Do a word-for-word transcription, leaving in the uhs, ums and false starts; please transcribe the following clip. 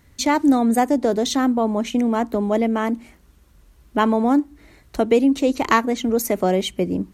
شب نامزد داداشم با ماشین اومد دنبال من و مامان تا بریم کیک عقدشون رو سفارش بدیم.